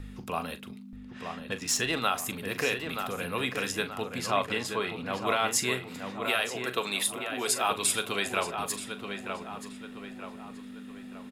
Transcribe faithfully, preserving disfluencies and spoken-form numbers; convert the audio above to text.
tú planétu. Medzi sedemnástimi dekrétmi, ktoré nový prezident podpísal v deň svojej inaugurácie, je aj opätovný vstup ú es á do Svetovej zdravotníckej.